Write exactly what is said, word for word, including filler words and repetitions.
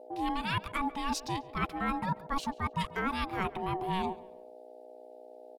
कैमराक अंत्येष्टि काठमांडूक पशुपति आर्य घाट में भेल।